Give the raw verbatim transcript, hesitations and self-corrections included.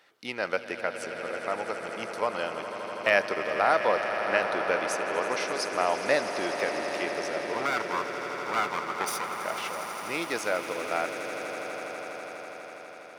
Innen vették át ezeket a reklámokat, mert itt van olyan, hogy eltöröd a lábad, mentő bevisz egy orvoshoz, már a mentő kerül kétezer dollárban, a lábadnak összehatással. négyezer dollár,